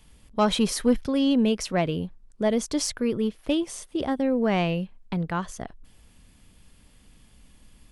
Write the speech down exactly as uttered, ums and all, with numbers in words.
While she swiftly makes ready, let us discreetly face the other way and gossip.